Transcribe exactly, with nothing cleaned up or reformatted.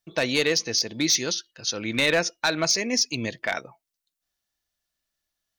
talleres de servicios, gasolineras, almacenes y mercado.